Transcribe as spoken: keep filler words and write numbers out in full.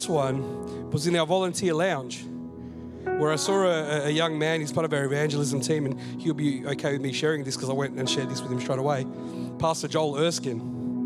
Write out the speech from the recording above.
one was in our volunteer lounge, where I saw a, a young man. He's part of our evangelism team, and he'll be okay with me sharing this because I went and shared this with him straight away. Pastor Joel Erskine.